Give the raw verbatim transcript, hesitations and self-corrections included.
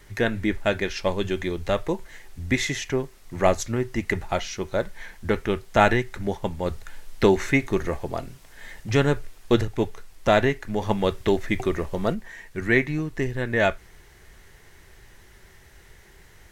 বিজ্ঞান বিভাগের সহযোগী অধ্যাপক বিশিষ্ট রাজনৈতিক ভাষ্যকার ডক্টর তারেক মোহাম্মদ তৌফিকুর রহমান। জনাব অধ্যাপক তারেক মোহাম্মদ তৌফিকুর রহমান রেডিও তেহরানে